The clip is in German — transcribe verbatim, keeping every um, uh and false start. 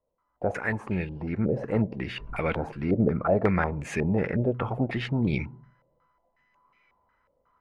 Das einzelne Leben ist endlich, aber das Leben im allgemeinen Sinne endet hoffentlich nie.